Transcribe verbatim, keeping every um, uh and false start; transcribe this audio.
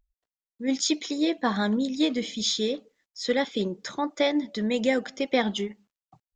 Multiplié par un millier de fichiers, cela fait une trentaine de mégaoctets perdus.